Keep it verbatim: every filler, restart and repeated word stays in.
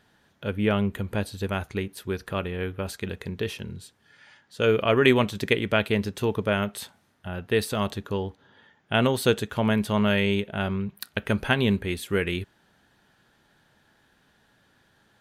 of young competitive athletes with cardiovascular conditions. So I really wanted to get you back in to talk about uh, this article, and also to comment on a um, a companion piece, really.